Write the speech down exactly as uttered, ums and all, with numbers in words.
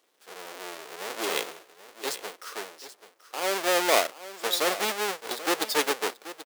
Yeah, it's been crazy. I ain't gonna lie. For some people, it's good to take a break.